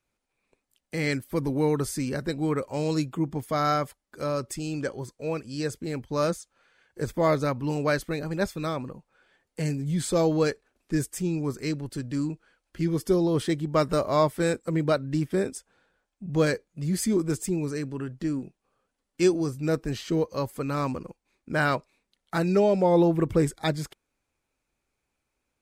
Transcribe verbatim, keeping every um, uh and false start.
and for the world to see. I think we were the only group of five uh, team that was on E S P N Plus as far as our blue and white spring. I mean, that's phenomenal. And you saw what this team was able to do. People still a little shaky about the offense, I mean, about the defense, but you see what this team was able to do. It was nothing short of phenomenal. Now, I know I'm all over the place. I just